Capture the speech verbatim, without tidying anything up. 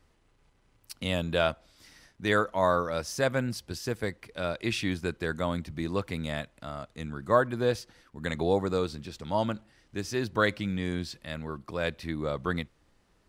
And uh, there are uh, seven specific uh, issues that they're going to be looking at uh, in regard to this. We're going to go over those in just a moment. This is breaking news, and we're glad to uh, bring it